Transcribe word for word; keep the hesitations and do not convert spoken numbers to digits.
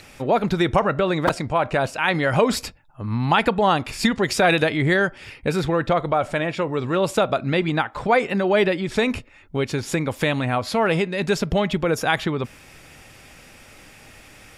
Welcome to the Apartment Building Investing Podcast. I'm your host, Michael Blank. Super excited that you're here. This is where we talk about financial with real estate, but maybe not quite in the way that you think, which is single family house. Sorry, it disappoints you, but it's actually with a